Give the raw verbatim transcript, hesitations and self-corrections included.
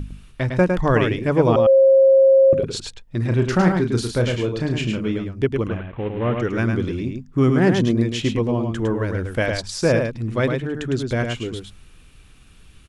At that party, Evelyn noticed and had attracted the special attention of a young diplomat called Roger Lambelie, who, imagining that she belonged to a rather fast set, invited her to his bachelor's